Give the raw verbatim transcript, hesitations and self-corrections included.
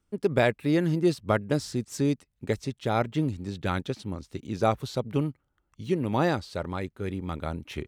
تہٕ بیٹرین ہٕنٛدِس بڑنس سۭتۍ سۭتۍ گژھِ چارجنگ ہٕنٛدِس ڈانچس منٛز تہِ اضافہٕ سپدُن، یہِ نمایاں سرمایہ کٲری منٛگان چھِ ۔